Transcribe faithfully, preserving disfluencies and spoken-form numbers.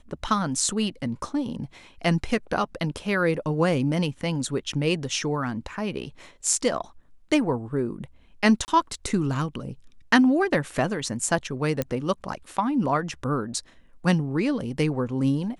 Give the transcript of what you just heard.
the pond sweet and clean, and picked up and carried away many things which made the shore untidy. Still, they were rude, and talked too loudly, and wore their feathers in such a way that they looked like fine large birds, when really they were lean